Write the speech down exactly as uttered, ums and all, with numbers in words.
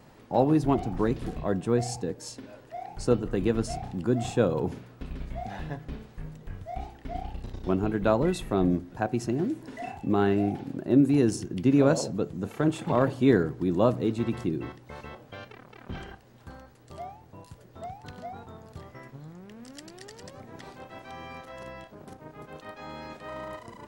always want to break our joysticks so that they give us good show. one hundred dollars from Pappy Sam. My M V is D D O S, but the French are here. We love A G D Q.